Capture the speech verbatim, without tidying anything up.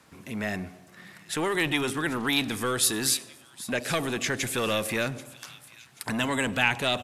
Amen. So what we're going to do is we're going to read the verses that cover the Church of Philadelphia, and then we're going to back up